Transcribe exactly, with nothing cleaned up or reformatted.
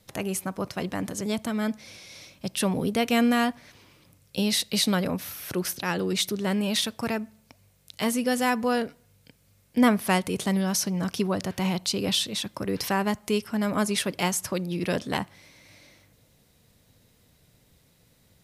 egész nap ott vagy bent az egyetemen, egy csomó idegennel, és, és nagyon frusztráló is tud lenni, és akkor eb, ez igazából nem feltétlenül az, hogy na, ki volt a tehetséges, és akkor őt felvették, hanem az is, hogy ezt hogy gyűröd le.